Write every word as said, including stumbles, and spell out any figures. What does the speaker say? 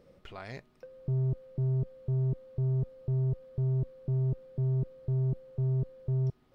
play it.